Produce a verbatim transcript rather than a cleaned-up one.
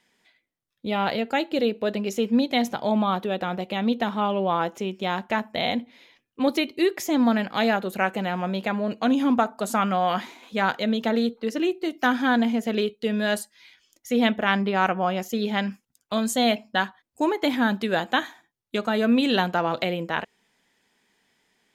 Ja, ja kaikki riippuu jotenkin siitä, miten sitä omaa työtään tekee, mitä haluaa, että siitä jää käteen. Mutta sitten yksi semmoinen ajatusrakennelma, mikä mun on ihan pakko sanoa, ja, ja mikä liittyy, se liittyy tähän, ja se liittyy myös siihen brändiarvoon, ja siihen on se, että kun me tehdään työtä, joka ei ole millään tavalla elintärkeä,